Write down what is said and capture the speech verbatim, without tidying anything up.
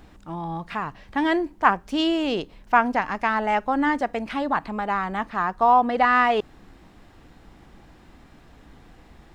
อ๋อค่ะทั้งนั้นจากที่ฟังจากอาการแล้วก็น่าจะเป็นไข้หวัดธรรมดานะคะก็ไม่ได้